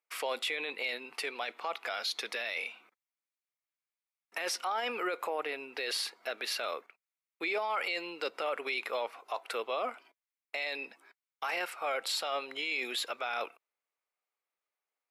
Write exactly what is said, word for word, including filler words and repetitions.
for tuning in to my podcast today. As I'm recording this episode, we are in the third week of October, and I have heard some news about